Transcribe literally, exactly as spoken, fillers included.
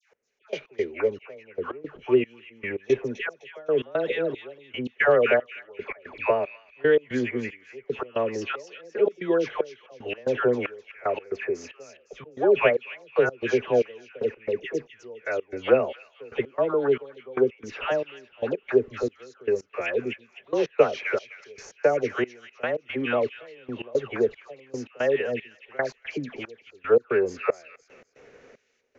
Especially when playing in a group, please use musicians amplifier, loud and running heat paradox with bomb. Here using discipline on these songs, it'll be your choice of lantern with powder to the side. Your bike also has additional ways that it can make its build as well. So the armor we're going to go with the Highlander helmet with Berserker inside, the Clear Shot Shot with Savagery inside, the My Training Gloves with Cunning inside, and the Black Heat with Berserker inside.